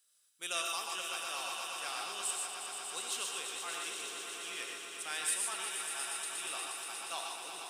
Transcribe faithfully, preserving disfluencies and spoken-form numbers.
为了防止海盗绑架勒索，国际社会二零零九年一月在索马里海岸成立了海盗活动